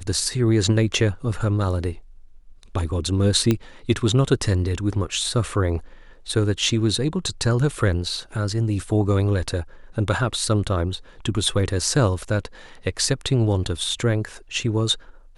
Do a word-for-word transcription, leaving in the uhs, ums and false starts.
the serious nature of her malady. By God's mercy, it was not attended with much suffering, so that she was able to tell her friends, as in the foregoing letter, and perhaps sometimes to persuade herself that, excepting want of strength, she was